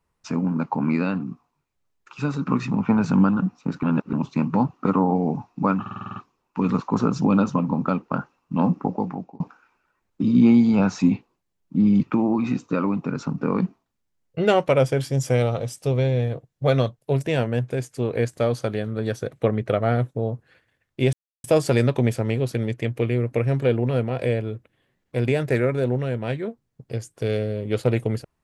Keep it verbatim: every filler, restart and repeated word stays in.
segunda comida, en, quizás el próximo fin de semana, si es que tenemos tiempo, pero bueno, pues las cosas buenas van con calma, ¿no? Poco a poco. Y así. ¿Y tú hiciste algo interesante hoy? No, para ser sincero, estuve, bueno, últimamente estu- he estado saliendo ya sea por mi trabajo y he estado saliendo con mis amigos en mi tiempo libre. Por ejemplo, el uno de ma- el, el día anterior del uno de mayo, este, yo salí con mis